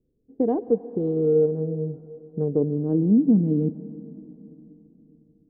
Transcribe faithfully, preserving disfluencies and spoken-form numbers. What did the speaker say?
Será porque eu não, não domino a língua, né?